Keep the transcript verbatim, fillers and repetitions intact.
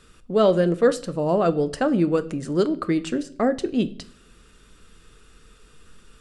Well then, first of all, I will tell you what these little creatures are to eat.